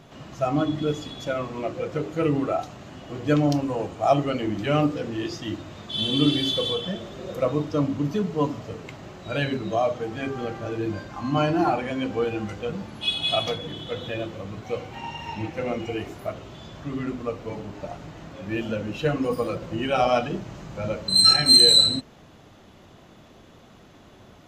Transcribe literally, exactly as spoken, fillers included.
సమగ్ర శిక్షణ ఉన్న ప్రతి ఒక్కరు కూడా ఉద్యమంలో పాల్గొని విజయవంతం చేసి ముందుకు తీసుకపోతే ప్రభుత్వం గుర్తింపు పొందుతుంది. అరే వీళ్ళు బాగా పెద్ద ఎత్తున కదిలిన అమ్మాయినా అడగనే భోజనం పెట్టరు. కాబట్టి ఇప్పటికైనా ప్రభుత్వం ముఖ్యమంత్రి పట్టు విడుపుల కోరుకుంటా వీళ్ళ విషయం లోపల తీరావాలి, వాళ్ళకు న్యాయం చేయాలని